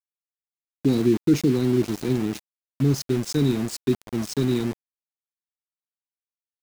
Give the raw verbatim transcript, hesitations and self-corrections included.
While the official language is English, most Vincentians speak Vincentian.